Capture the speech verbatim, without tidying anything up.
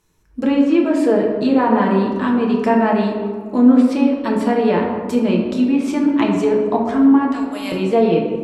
ब्रैजि बोसोर इरानारि आमेरिकानारि अनुशेह आन्सारिआ दिनै गिबिसिन आइजो अख्रांमा दावबायारि जायो।